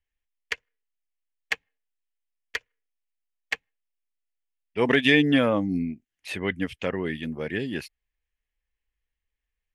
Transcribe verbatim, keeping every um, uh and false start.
Добрый день, ам, сегодня второе января, ес